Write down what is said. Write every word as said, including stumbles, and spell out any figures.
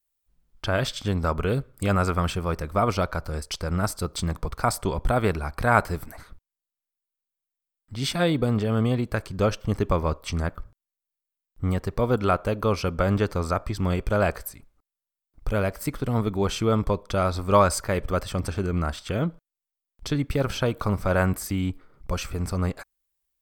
Cześć, dzień dobry. Ja nazywam się Wojtek Wawrzak, a to jest czternasty odcinek podcastu o prawie dla kreatywnych. Dzisiaj będziemy mieli taki dość nietypowy odcinek. Nietypowy dlatego, że będzie to zapis mojej prelekcji. Prelekcji, którą wygłosiłem podczas WroEscape dwa tysiące siedemnaście, czyli pierwszej konferencji poświęconej